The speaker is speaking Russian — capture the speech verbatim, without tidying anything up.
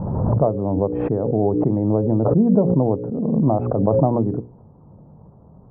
рассказываем вообще о теме инвазивных видов. Ну вот наш как бы основной вид